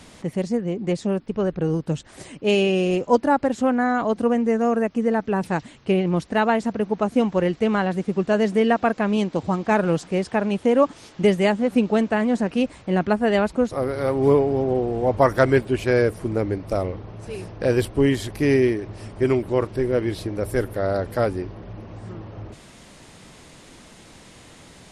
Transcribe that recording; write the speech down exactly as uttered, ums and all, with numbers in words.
abastecerse de, de esos tipos de productos. Eh, otra persona, otro vendedor de aquí de la plaza que mostraba esa preocupación por el tema, las dificultades del aparcamiento, Juan Carlos, que es carnicero desde hace cincuenta años aquí en la plaza de Abascos. O, o aparcamento xa é fundamental. Sí. E despois que, que non corten a Virxen da Cerca, a calle.